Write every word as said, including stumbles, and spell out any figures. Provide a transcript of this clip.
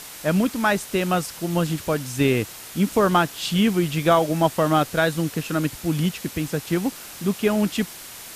é muito mais temas, como a gente pode dizer, informativo e de alguma forma traz um questionamento político e pensativo do que um tipo